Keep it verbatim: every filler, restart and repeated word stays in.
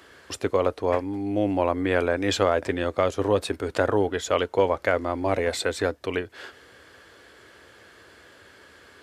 Mustikoilla tuo mummolan mieleen isoäitini, joka asui Ruotsinpyhtään Ruukissa, oli kova käymään marjassa ja sieltä tuli